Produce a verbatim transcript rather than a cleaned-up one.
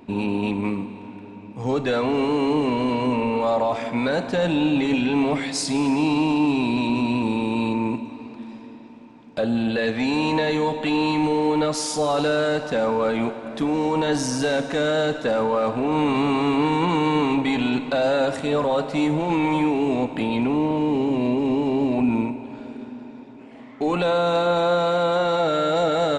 هدى ورحمة للمحسنين الذين يقيمون الصلاة ويؤتون الزكاة وهم بالآخرة هم يوقنون. أولئك